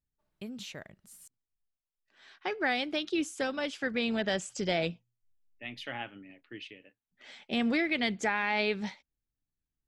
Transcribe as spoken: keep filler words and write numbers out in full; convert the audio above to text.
Insurance. Hi, Brian. Thank you so much for being with us today. Thanks for having me. I appreciate it. And we're going to dive